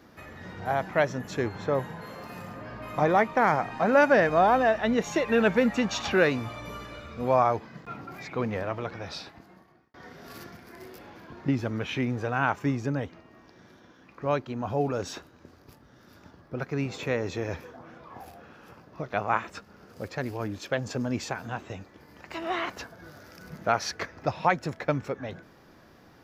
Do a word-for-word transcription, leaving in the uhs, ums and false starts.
uh, present too. So I like that. I love it, man. And you're sitting in a vintage train. Wow. Let's go in here and have a look at this. These are machines and a half, these, aren't they? Crikey, my holders. But look at these chairs here. Look at that. I tell you what, you'd spend some money sat in that thing. Look at that. That's the height of comfort, mate.